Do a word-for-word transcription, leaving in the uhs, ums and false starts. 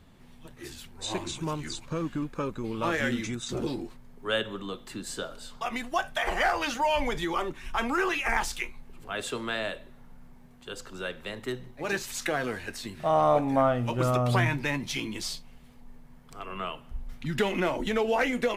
What is wrong Six with months you? Pogu Pogu love Why you, you blue? Red would look too sus. I mean, what the hell is wrong with you? I'm I'm really asking. Why so mad? Just because I vented? What if Skylar had seen? Oh what, my what god. What was the plan then, genius? I don't know. You don't know. You know why you don't